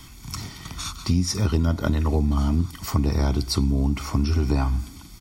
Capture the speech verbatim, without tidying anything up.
Dies erinnert an den Roman "Von der Erde zum Mond" von Jules Verne.